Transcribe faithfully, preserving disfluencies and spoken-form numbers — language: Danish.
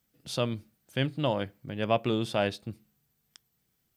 som femten-årig, men jeg var blevet seksten.